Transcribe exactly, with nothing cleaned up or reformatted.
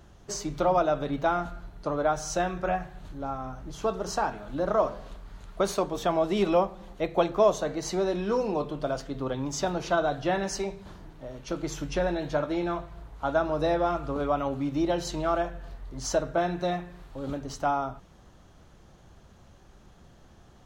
Si trova la verità, troverà sempre la, il suo avversario, l'errore. Questo possiamo dirlo, è qualcosa che si vede lungo tutta la scrittura, iniziando già da Genesi, eh, ciò che succede nel giardino. Adamo ed Eva dovevano ubbidire al Signore, il serpente ovviamente sta